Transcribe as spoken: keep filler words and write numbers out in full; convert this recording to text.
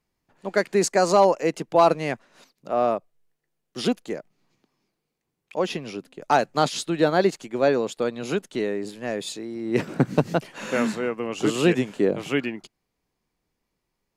Ну, как ты и сказал, эти парни э, жидкие. Очень жидкие. А, это наша студия аналитики говорила, что они жидкие, извиняюсь, и жиденькие. Жиденькие.